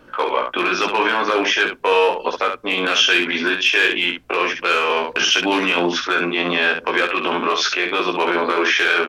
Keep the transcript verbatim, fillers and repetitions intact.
koła, który zobowiązał się po ostatniej naszej wizycie i prośbę o szczególnie uwzględnienie powiatu dąbrowskiego, zobowiązał się